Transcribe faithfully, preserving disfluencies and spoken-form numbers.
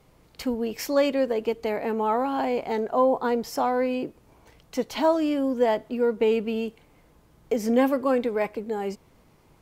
Two weeks later, they get their M R I, and oh, I'm sorry to tell you that your baby is never going to recognize